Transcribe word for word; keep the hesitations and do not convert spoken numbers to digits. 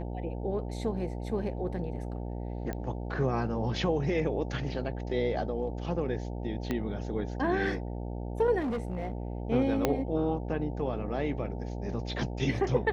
やっぱりお翔平、翔平、大谷ですか？いや、僕はあの、翔平大谷じゃなくて、あの、パドレスっていうチームがすごい好きああ、で、そうなんですね。なのであの、えー、お大谷とはあのライバルですね、どっちかっていうと。